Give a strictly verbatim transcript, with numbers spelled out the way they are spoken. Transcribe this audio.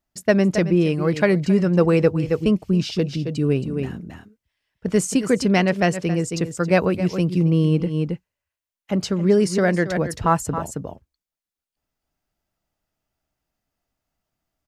them into being, or we try to do them the way that we think we should be doing them. But the secret to manifesting is to forget what you think you need and to really surrender to what's possible.